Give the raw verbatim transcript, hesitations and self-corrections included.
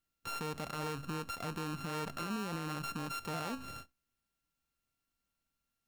so that our groups are being heard on the international scale.